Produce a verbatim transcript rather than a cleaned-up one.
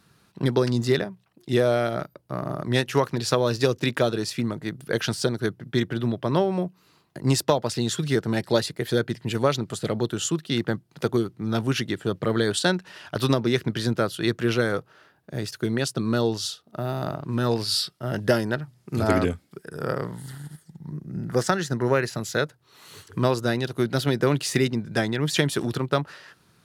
У меня была неделя. Я, э, меня чувак нарисовал сделать три кадра из фильма, экшн-сцены, которые я перепридумал по-новому. Не спал последние сутки, это моя классика. Я всегда перед этим же важно, просто работаю сутки, и прям такой на выжиге отправляю сенд, а тут надо ехать на презентацию. Я приезжаю, есть такое место, Mel's, uh, Mel's uh, Diner. Это на, где? Uh, в Лос-Анджелесе на бульваре Sunset. Mel's Diner, такой, на самом деле, довольно-таки средний дайнер. Мы встречаемся утром там.